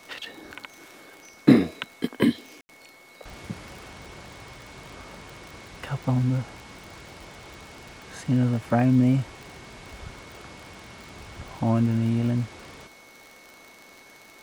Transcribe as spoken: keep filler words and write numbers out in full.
Cup on the centre of the frame there, behind an earling.